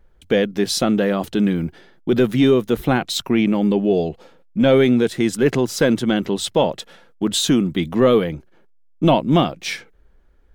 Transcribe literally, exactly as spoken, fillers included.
bed this Sunday afternoon, with a view of the flat screen on the wall, knowing that his little sentimental spot would soon be growing. Not much.